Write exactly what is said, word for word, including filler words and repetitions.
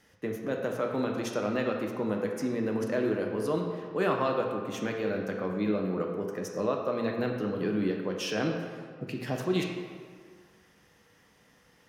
Én vettem fel kommentlistára a negatív kommentek címén, de most előre hozom. Olyan hallgatók is megjelentek a Villanyóra podcast alatt, aminek nem tudom, hogy örüljek vagy sem, akik hát hogy is